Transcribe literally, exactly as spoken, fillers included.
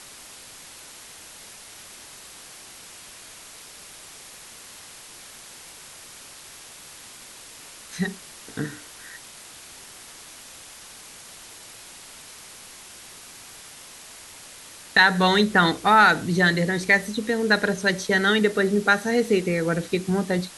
Tá bom, então. Ó, Jander, não esquece de perguntar para sua tia, não, e depois me passa a receita, que agora eu fiquei com vontade de